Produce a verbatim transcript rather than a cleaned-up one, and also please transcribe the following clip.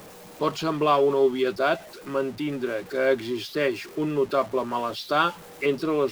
Pot semblar una obvietat mantindre que existeix un notable malestar entre les